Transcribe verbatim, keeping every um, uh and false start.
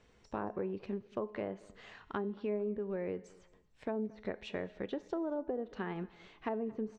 spot where you can focus on hearing the words from Scripture for just a little bit of time, having some